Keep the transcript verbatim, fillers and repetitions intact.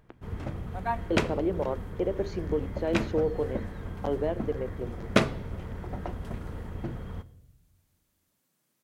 El cavaller mort era per simbolitzar el seu oponent, Albert de Mecklenburg.